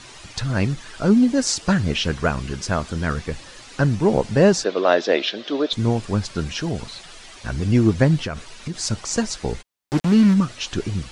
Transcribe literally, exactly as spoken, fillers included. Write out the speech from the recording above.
At the time, only the Spanish had rounded South America and brought their civilization to its northwestern shores, and the new adventure, if successful, would mean much to England.